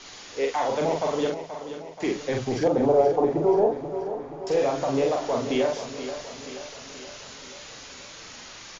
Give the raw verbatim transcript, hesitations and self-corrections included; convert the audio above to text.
eh, agotemos los patrullas, sí, en función del número de solicitudes, se dan también las cuantías